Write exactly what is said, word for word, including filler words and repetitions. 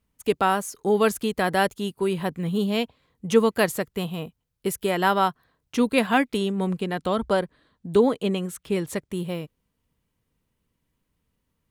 اس کے پاس اوورز کی تعداد کی کوئی حد نہیں ہے جو وہ کر سکتے ہیں اس کے علاوہ، چونکہ ہر ٹیم ممکنہ طور پر دو اننگز کھیل سکتی ہے۔